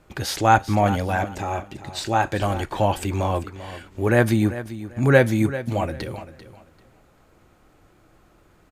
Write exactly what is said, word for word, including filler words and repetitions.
You can slap them on your laptop. You can slap it on your coffee mug. Whatever you, whatever you want to do.